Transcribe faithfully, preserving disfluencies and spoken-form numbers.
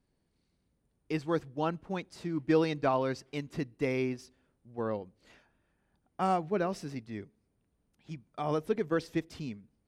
is worth one point two billion dollars in today's world. Uh, what else does he do? He uh, let's look at verse fifteen.